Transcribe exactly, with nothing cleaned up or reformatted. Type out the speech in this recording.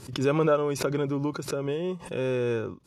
Se quiser mandar no Instagram do Lucas também, é